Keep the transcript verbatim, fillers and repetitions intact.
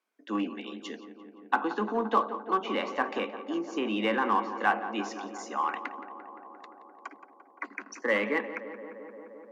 TwoImage. A questo punto non ci resta che inserire la nostra descrizione. Streghe